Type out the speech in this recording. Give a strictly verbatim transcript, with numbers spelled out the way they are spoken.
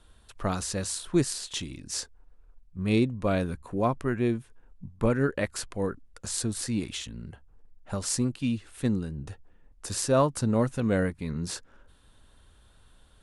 processed Swiss cheese, made by the Cooperative Butter Export Association, Helsinki, Finland, to sell to North Americans